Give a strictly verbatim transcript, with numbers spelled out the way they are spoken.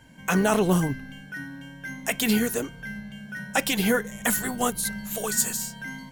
I'm not alone. I can hear them. I can hear everyone's voices.